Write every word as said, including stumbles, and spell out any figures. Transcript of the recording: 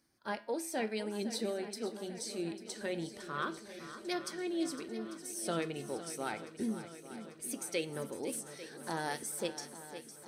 I also really enjoyed talking to Tony Park. Now, Tony has written so many books, like sixteen novels, uh, set